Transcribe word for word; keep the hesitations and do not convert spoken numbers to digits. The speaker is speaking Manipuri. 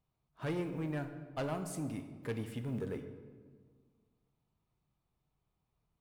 ꯍꯌꯦꯡ ꯑꯣꯏꯅ ꯑꯂꯥꯔꯝꯁꯤꯡꯒꯤ ꯀꯔꯤ ꯐꯤꯚꯝꯗ ꯂꯩ?